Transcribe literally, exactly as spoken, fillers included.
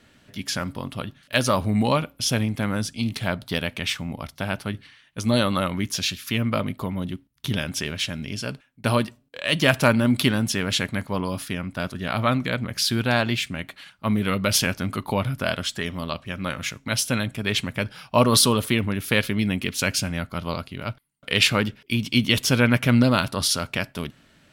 egyik szempont, hogy ez a humor, szerintem ez inkább gyerekes humor. Tehát, hogy ez nagyon-nagyon vicces egy filmben, amikor mondjuk kilenc évesen nézed, de hogy egyáltalán nem kilenc éveseknek való a film, tehát ugye avantgárd, meg szürreális, meg amiről beszéltünk a korhatáros téma alapján, nagyon sok meztelenkedés, meg hát arról szól a film, hogy a férfi mindenképp szexelni akar valakivel. És hogy így, így egyszerűen nekem nem állt össze a kettő, hogy